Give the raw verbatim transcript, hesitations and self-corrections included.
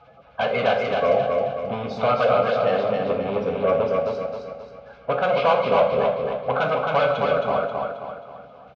At A D A C Pro, we start by understanding the needs of your business. What kind of shop do you operate? What kinds of cars do you operate?